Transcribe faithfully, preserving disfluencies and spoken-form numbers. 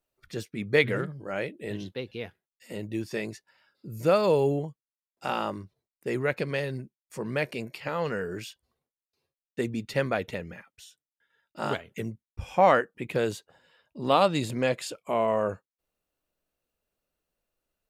just be bigger, mm-hmm. right? And just big, yeah, and do things. Though um, they recommend for mech encounters, they be ten by ten maps, uh, right? In part because a lot of these mechs are